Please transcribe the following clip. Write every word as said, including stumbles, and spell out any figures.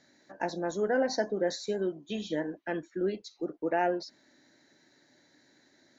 Es mesura la saturació d'oxigen en fluids corporals.